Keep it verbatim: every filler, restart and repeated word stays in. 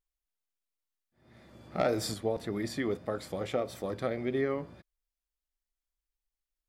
Hi, this is Walter Weesey with Parks Fly Shop's Fly Tying video.